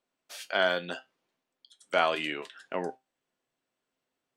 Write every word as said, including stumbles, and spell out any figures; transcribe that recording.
N value, and we're